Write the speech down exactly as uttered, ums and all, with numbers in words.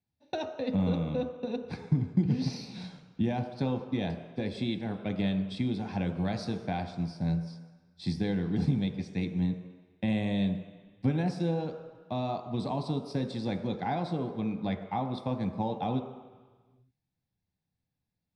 Um, yeah. So yeah, that she her, again, she was had aggressive fashion sense. She's there to really make a statement. And Vanessa uh, was also said she's like, look, I also when like I was fucking cold, I would